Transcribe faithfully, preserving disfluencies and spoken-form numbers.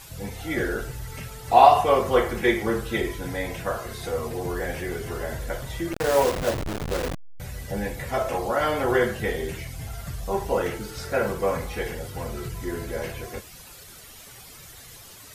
And here, off of like the big rib cage, the main carcass. So what we're going to do is we're going to cut two barrel effective ribs and then cut around the rib cage. Hopefully, because it's kind of a bony chicken. It's one of those beard guy chickens.